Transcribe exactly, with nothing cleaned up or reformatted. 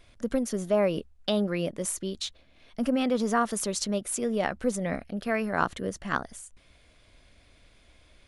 The prince was very angry at this speech, and commanded his officers to make Celia a prisoner and carry her off to his palace.